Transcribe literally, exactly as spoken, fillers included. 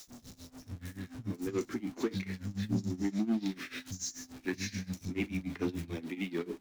They were pretty quick to remove this, maybe because of my video.